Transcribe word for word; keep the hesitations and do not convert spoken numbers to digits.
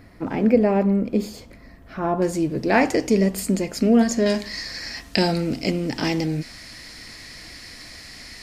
eingeladen. Ich habe sie begleitet, die letzten sechs Monate, ähm, in einem